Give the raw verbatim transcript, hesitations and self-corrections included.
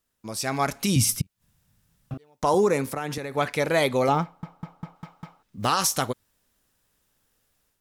Ma siamo artisti. Abbiamo paura a infrangere qualche regola? Basta.